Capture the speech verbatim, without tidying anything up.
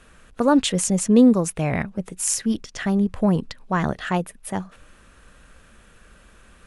Voluptuousness mingles there with its sweet, tiny point while it hides itself.